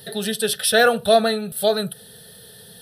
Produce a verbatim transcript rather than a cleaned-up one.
Ecologistas que cheiram, comem, fodem.